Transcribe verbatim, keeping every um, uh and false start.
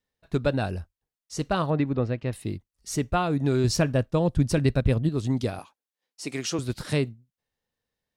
banal. C'est pas un rendez-vous dans un café. C'est pas une salle d'attente ou une salle des pas perdus dans une gare. C'est quelque chose de très